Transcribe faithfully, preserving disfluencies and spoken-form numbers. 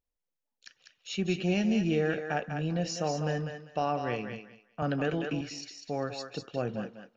She began the year at Mina Sulman, Bahrain, on a Middle East force deployment.